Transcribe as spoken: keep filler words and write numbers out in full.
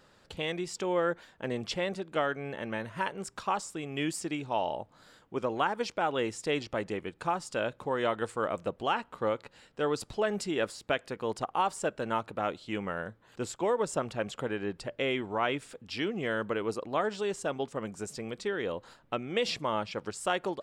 candy store, an enchanted garden, and Manhattan's costly New City Hall. With a lavish ballet staged by David Costa, choreographer of The Black Crook, there was plenty of spectacle to offset the knockabout humor. The score was sometimes credited to A. Rife Junior, but it was largely assembled from existing material, a mishmash of recycled